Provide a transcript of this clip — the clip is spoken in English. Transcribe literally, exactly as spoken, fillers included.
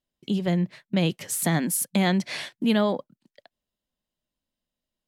even make sense. And, you know,